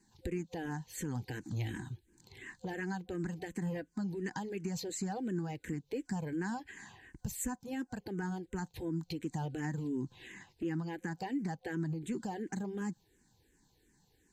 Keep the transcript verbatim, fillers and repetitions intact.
Berita selengkapnya. Larangan pemerintah terhadap penggunaan media sosial menuai kritik karena pesatnya perkembangan platform digital baru. Ia mengatakan data menunjukkan remaja